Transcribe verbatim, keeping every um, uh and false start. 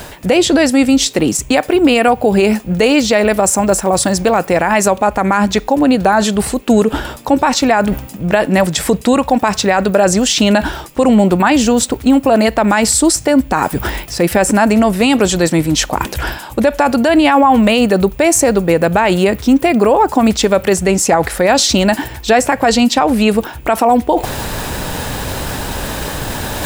desde dois mil e vinte e três e a primeira a ocorrer desde a elevação das relações bilaterais ao patamar de comunidade do futuro compartilhado, né, de futuro compartilhado Brasil-China por um mundo mais justo e um planeta mais sustentável. Isso aí foi assinado em novembro de dois mil e vinte e quatro. O deputado Daniel Almeida, do P C do B da Bahia, que integrou a comitiva presidencial que foi à China, já está com a gente ao vivo para falar um pouco